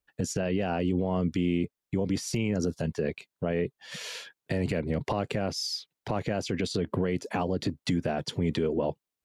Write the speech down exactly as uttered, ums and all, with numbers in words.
It's that, yeah, you want to be, you want to be seen as authentic, right? And again, you know, podcasts, podcasts are just a great outlet to do that when you do it well.